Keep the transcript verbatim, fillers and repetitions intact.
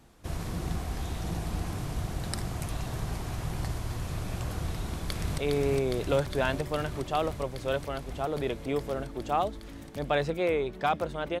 Eh, los estudiantes fueron escuchados, los profesores fueron escuchados, los directivos fueron escuchados. Me parece que cada persona tiene